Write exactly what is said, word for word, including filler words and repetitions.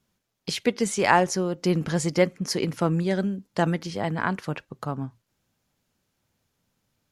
Ich bitte Sie also, den Präsidenten zu informieren, damit ich eine Antwort bekomme.